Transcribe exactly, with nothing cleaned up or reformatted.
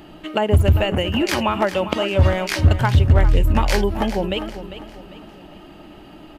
light as a feather. You know my heart don't play around. Akashic Records, my Olukungo make